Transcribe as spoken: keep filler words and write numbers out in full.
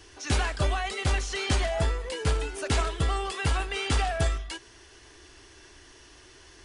She's like a whining machine, yeah. So come move it for me, girl.